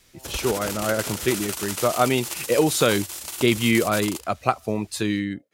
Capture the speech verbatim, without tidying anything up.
For sure, and I, I completely agree. But I mean, it also gave you a, a platform to